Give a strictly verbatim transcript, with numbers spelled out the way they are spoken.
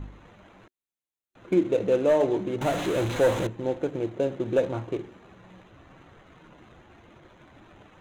quipped that the law would be hard to enforce and smokers may turn to black markets.